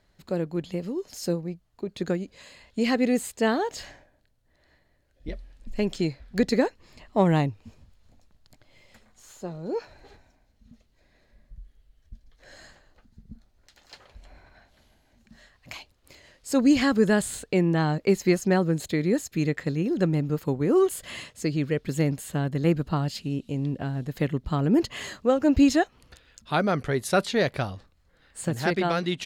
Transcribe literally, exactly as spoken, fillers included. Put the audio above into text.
We've got a good level, so we're good to go. You, you happy to start? Yep. Thank you. Good to go? All right. So, okay. So we have with us in uh, S B S Melbourne studios Peter Khalil, the member for Wills. So he represents uh, the Labour Party in uh, the Federal Parliament. Welcome, Peter. Hi, Manpreet. Sat Sri Akal. Sat Sri Akal. Happy Bandi